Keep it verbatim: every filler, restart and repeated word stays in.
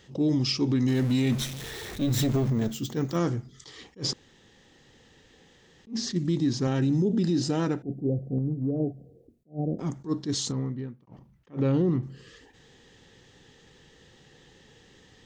como sobre meio ambiente e desenvolvimento sustentável, é sensibilizar e mobilizar a população mundial para a proteção ambiental. Cada ano,